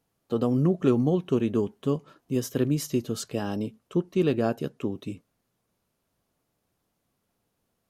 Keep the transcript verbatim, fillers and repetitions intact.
da un nucleo molto ridotto di estremisti toscani, tutti legati a Tuti.